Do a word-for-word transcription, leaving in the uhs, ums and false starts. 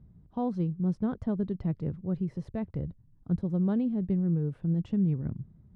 Halsey must not tell the detective what he suspected until the money had been removed from the chimney room.